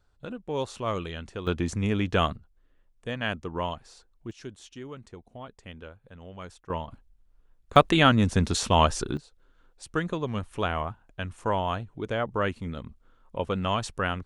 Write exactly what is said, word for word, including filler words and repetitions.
Let it boil slowly until it is nearly done. Then add the rice, which should stew until quite tender and almost dry. Cut the onions into slices, sprinkle them with flour and fry, without breaking them, of a nice brown